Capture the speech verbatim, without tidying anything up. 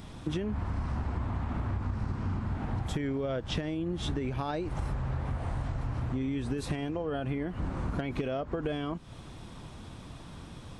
engine to uh, change the height. You use this handle right here, crank it up or down.